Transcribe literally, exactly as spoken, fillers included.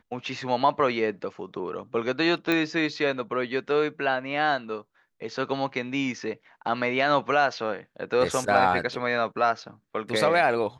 muchísimo más proyectos futuros. Porque esto yo estoy estoy diciendo, pero yo estoy planeando, eso como quien dice, a mediano plazo, eh. Estos son planificación Exacto. a mediano plazo. ¿Tú sabes Porque, algo?